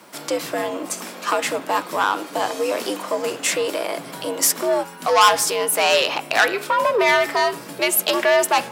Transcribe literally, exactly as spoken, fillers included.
different cultural background, but we are equally treated in the school. A lot of students say, hey, are you from America, Miss Ingers? Like,